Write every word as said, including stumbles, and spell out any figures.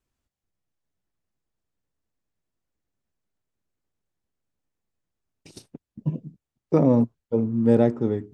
Tamam. Merakla bekliyorum.